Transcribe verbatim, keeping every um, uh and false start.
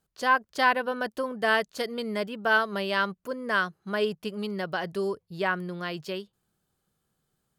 ꯆꯥꯛ ꯆꯥꯔꯕ ꯃꯇꯨꯡꯗ ꯆꯠꯃꯤꯟꯅꯔꯤꯕ ꯃꯌꯥꯝ ꯄꯨꯟꯅ ꯃꯩ ꯇꯤꯛꯃꯤꯟꯅꯕ ꯑꯗꯨ ꯌꯥꯝ ꯅꯨꯡꯉꯥꯏꯖꯩ ꯫